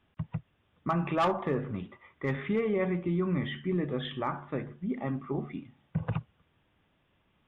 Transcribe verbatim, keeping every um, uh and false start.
Man glaubte es nicht, der vierjährige Junge spiele das Schlagzeug wie ein Profi.